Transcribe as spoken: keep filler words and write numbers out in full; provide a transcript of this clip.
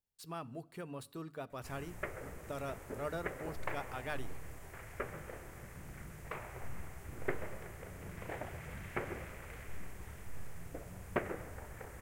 यसमा मुख्य मस्तुलका पछाडि तर रडर पोस्टका अगाडि